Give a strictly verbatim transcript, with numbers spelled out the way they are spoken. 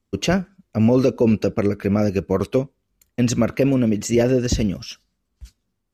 Dutxar, amb molt de compte per la cremada que porto, ens marquem una migdiada de senyors.